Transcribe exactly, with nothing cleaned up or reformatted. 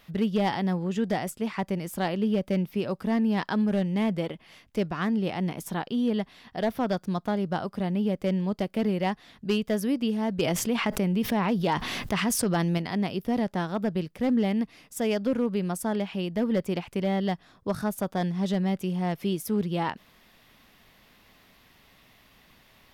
برية أن وجود أسلحة إسرائيلية في أوكرانيا أمر نادر، تبعا لأن إسرائيل رفضت مطالب أوكرانية متكررة بتزويدها بأسلحة دفاعية، تحسبا من أن إثارة غضب الكرملين سيضر بمصالح دولة الاحتلال وخاصة هجماتها في سوريا.